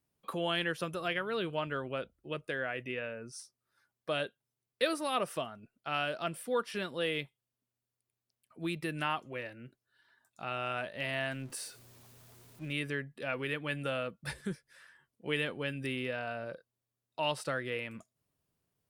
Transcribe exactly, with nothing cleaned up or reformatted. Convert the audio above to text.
coin or something. Like, I really wonder what, what their idea is, but it was a lot of fun. Uh, unfortunately, we did not win. Uh, and neither, uh, we didn't win the, we didn't win the, uh, All-Star game.